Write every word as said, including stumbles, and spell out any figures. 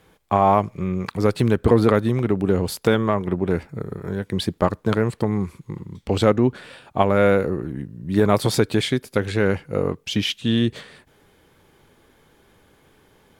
A zatím neprozradím, kdo bude hostem a kdo bude jakýmsi partnerem v tom pořadu, ale je na co se těšit, takže příští